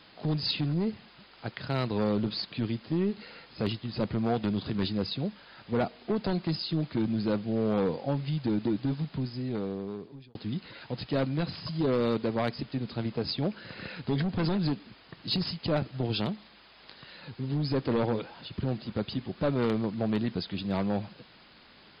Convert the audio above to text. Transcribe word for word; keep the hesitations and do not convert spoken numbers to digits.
conditionnés à craindre l'obscurité? S'agit-il simplement de notre imagination? Voilà autant de questions que nous avons envie de, de, de vous poser euh, aujourd'hui. En tout cas, merci euh, d'avoir accepté notre invitation. Donc je vous présente, vous êtes Jessica Bourgin. Vous êtes alors, euh, j'ai pris mon petit papier pour pas me, m'en mêler parce que généralement